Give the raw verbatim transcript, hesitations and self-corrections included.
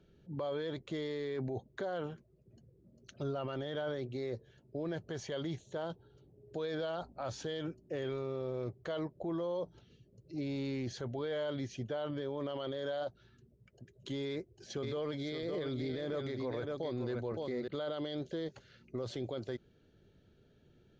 va a haber que buscar la manera de que un especialista pueda hacer el cálculo y se pueda licitar de una manera que se otorgue, se otorgue el dinero, el que, dinero corresponde, que corresponde, porque claramente los cincuenta y